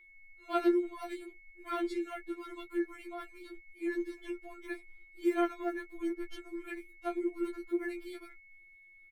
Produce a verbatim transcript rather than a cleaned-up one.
மதமும் மாதையும் நாஞ்சி நாட்டு மருமக்கள் வழிவான்மையும் எழுந்தங்கள் போன்ற ஏராளமான புகழ்பெற்ற நூல்களை தமிழ் உலகுக்கு வழங்கியவர்.